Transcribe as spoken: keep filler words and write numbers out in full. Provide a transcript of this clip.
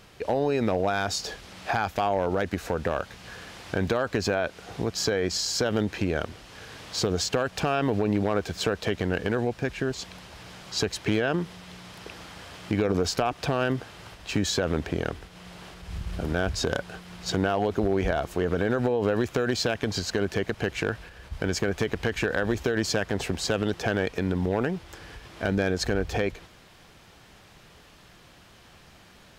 Only in the last half hour right before dark. And dark is at, let's say, seven p m So the start time of when you wanted to start taking the interval pictures, six p m You go to the stop time, choose seven p m And that's it. So now look at what we have. We have an interval of every thirty seconds it's going to take a picture. And it's going to take a picture every thirty seconds from seven to ten in the morning. And then it's going to take